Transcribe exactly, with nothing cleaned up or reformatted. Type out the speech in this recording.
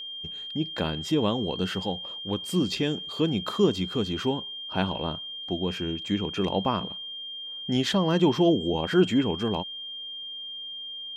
你感谢完我的时候，我自谦和你客气客气说还好啦，不过是举手之劳罢了。你上来就说我是举手之劳，